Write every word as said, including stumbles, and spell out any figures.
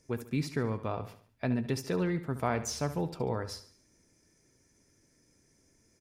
with bistro above, and the distillery provides several tours.